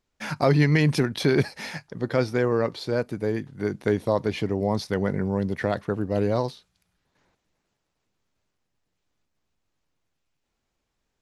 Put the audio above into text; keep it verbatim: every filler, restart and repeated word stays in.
Oh, you mean to to because they were upset that they that they thought they should have won, so they went and ruined the track for everybody else?